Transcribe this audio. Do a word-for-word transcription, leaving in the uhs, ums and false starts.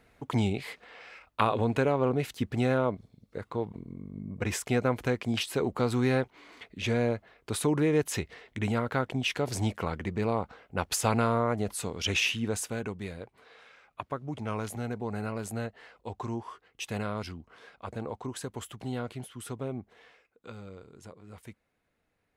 knih a on teda velmi vtipně a jako briskně tam v té knížce ukazuje, že to jsou dvě věci. Kdy nějaká knížka vznikla, kdy byla napsaná, něco řeší ve své době a pak buď nalezne nebo nenalezne okruh čtenářů. A ten okruh se postupně nějakým způsobem e, zafik